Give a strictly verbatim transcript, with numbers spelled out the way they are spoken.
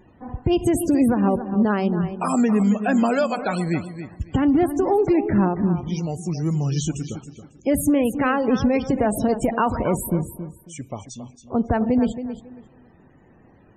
Betest du überhaupt? Nein. Ah, mais un malheur va t'arriver. Dann wirst du Unglück haben. Je m'en fous, je veux manger ce truc-là. Ist mir egal, ich möchte das heute auch essen. Je suis parti. Und dann bin ich